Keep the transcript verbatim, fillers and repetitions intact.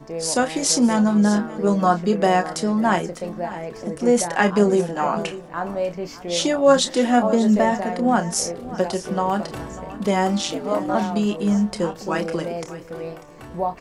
Sofia Simenovna will not be back till night. At least I believe not. She was to have been back at once, but if not, then she will not be in till quite late.